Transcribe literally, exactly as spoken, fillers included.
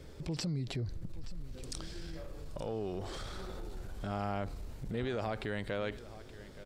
People to meet you. Oh, uh, maybe the hockey rink. I like